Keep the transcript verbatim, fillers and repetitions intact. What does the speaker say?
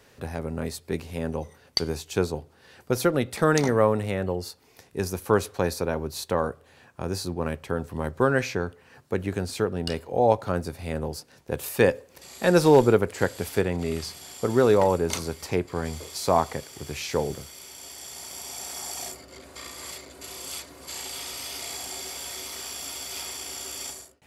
to have a nice big handle for this chisel. But certainly turning your own handles is the first place that I would start. Uh, this is when I turn for my burnisher, but you can certainly make all kinds of handles that fit. And there's a little bit of a trick to fitting these, but really all it is is a tapering socket with a shoulder.